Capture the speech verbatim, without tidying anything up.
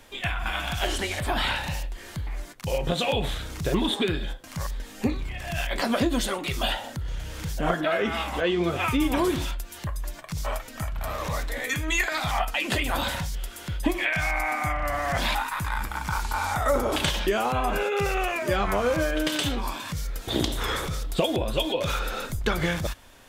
Ja, das ist nicht einfach. Oh, pass auf, dein Muskel. Ja, kannst mal Hilfestellung geben. Ja, gleich, gleich, Junge. Zieh durch. Der in mir. Einkriegen. Ja, jawohl. Sauber, sauber. Danke.